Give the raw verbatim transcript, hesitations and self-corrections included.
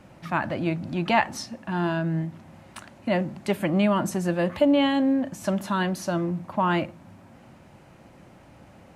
The fact that you, you get um, you know, different nuances of opinion, sometimes some quite